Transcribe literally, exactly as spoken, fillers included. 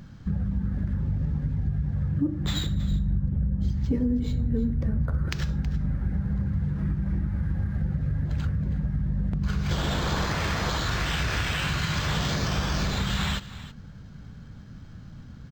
Вот. Сделаю себе вот так.